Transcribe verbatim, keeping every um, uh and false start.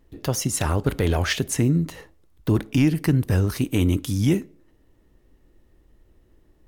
dass sie selber belastet sind durch irgendwelche Energien,